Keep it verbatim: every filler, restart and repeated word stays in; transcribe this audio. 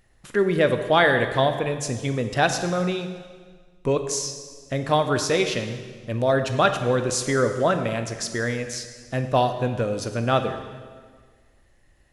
After we have acquired a confidence in human testimony, books, and conversation, enlarge much more the sphere of one man's experience and thought than those of another.